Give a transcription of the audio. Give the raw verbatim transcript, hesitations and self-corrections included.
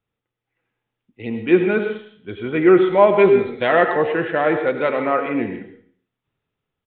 In business, this is a, your small business. Dara Kosher Shai said that on our interview.